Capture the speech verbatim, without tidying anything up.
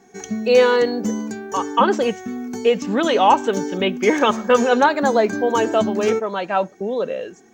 And uh, honestly, it's it's really awesome to make beer. I'm, I'm not going to like pull myself away from like how cool it is.